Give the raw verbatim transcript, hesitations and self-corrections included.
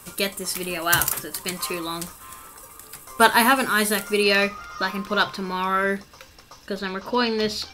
get this video out because it's been too long. But I have an Isaac video that I can put up tomorrow because I'm recording this